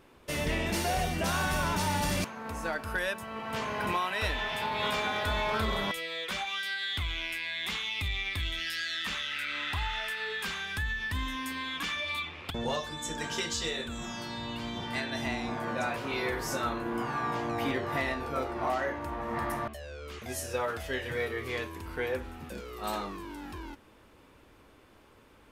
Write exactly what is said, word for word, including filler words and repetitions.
This is our crib. Come on in. Welcome to the kitchen and the hang. We got here some Peter Pan Hook art. This is our refrigerator here at the crib. Um,